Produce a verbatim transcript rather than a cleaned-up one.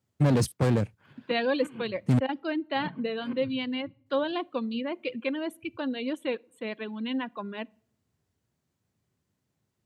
El spoiler. Te hago el spoiler. ¿Se da cuenta de dónde viene toda la comida? ¿Que, que no ves que cuando ellos se, se reúnen a comer